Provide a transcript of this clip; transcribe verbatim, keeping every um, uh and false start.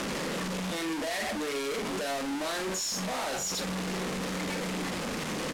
In that way, the months passed.